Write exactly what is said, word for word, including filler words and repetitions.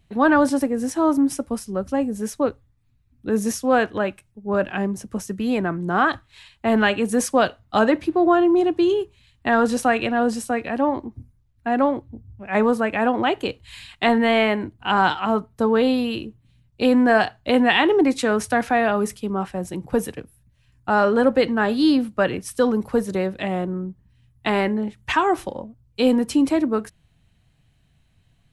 one, I was just like, is this how I'm supposed to look like? Is this what, is this what, like, what I'm supposed to be and I'm not? And, like, is this what other people wanted me to be? And I was just like, and I was just like, I don't, I don't, I was like, I don't like it. And then uh, I'll, the way in the, in the animated show, Starfire always came off as inquisitive. A little bit naive, but it's still inquisitive and, and powerful. In the Teen Titans books,